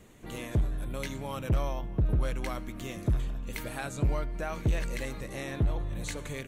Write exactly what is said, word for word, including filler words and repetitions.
Again, I know you want it all, but where do I begin? If it hasn't worked out yet, it ain't the end, no, and it's okay to